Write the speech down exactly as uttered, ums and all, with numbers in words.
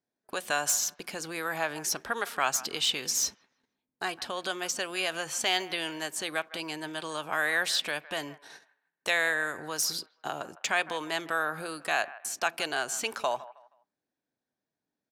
with us because we were having some permafrost issues. I told him, I said, we have a sand dune that's erupting in the middle of our airstrip, and there was a tribal member who got stuck in a sinkhole.